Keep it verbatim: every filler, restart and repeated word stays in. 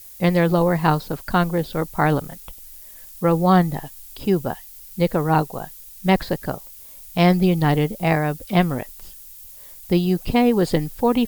in their lower house of Congress or Parliament. Rwanda, Cuba, Nicaragua, Mexico, and the United Arab Emirates. The U K was in forty